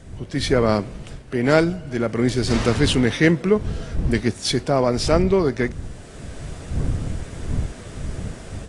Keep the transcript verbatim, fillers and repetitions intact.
Justicia penal de la provincia de Santa Fe es un ejemplo de que se está avanzando, de que hay